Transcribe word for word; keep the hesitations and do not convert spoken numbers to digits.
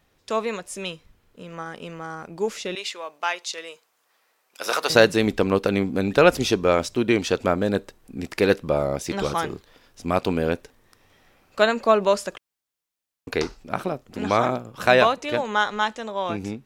טוב עם עצמי, עם, ה, עם הגוף שלי שהוא הבית שלי. אז איך את עושה את זה עם מתאמנות? אני, אני מתאר לעצמי שבסטודיו שאת מאמנת נתקלת בסיטואציה הזאת. נכון. אז מה את אומרת? קודם כל בואו סתכלו. אוקיי, אחלה. דוגמה חיה. בואו תראו מה, מה אתן רואות.